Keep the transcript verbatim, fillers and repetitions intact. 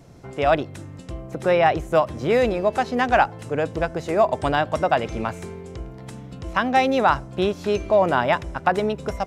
ており、机や椅子を自由に動かしながらグループ学習を行うことができます。さんがいには ピーシー コーナーやアカデミックサ